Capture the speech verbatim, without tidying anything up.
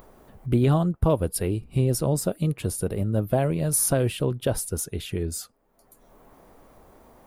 Beyond poverty, he is also interested in the various social justice issues.